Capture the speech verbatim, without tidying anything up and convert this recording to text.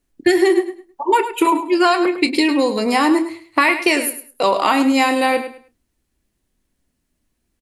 Ama çok güzel bir fikir buldun. Yani herkes o aynı yerler